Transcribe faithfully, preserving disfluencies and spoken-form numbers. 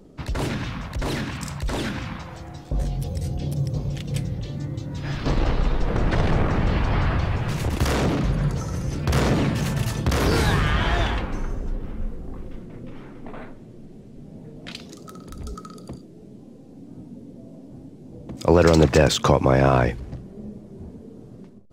A letter on the desk caught my eye.